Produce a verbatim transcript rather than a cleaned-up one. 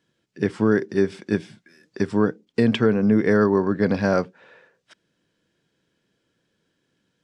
if we're if if if we're entering a new era where we're going to have